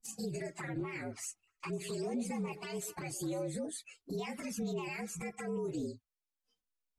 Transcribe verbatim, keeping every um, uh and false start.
hidrotermals, en filons de metalls preciosos i altres minerals de tel·luri.